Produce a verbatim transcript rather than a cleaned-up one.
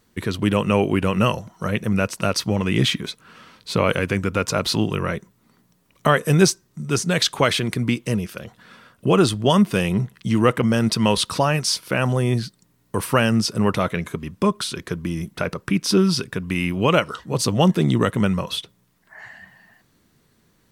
because we don't know what we don't know, right? I mean, that's that's one of the issues. So I, I think that that's absolutely right. All right, and this this next question can be anything. What is one thing you recommend to most clients, families, or friends? And we're talking, it could be books, it could be type of pizzas, it could be whatever. What's the one thing you recommend most?